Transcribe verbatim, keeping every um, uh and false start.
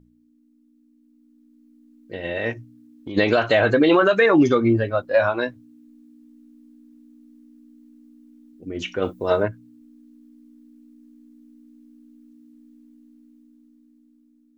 É. E na Inglaterra também ele manda bem alguns joguinhos da Inglaterra, né? O meio de campo lá, né?